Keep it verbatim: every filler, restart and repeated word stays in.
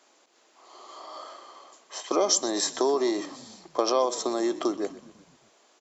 страшные истории пожалуйста на ютубе